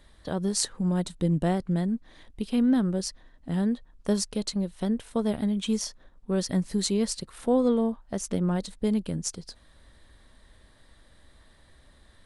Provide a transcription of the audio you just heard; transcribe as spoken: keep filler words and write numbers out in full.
Others, who might have been bad men, became members and, thus getting a vent for their energies, were as enthusiastic for the law as they might have been against it.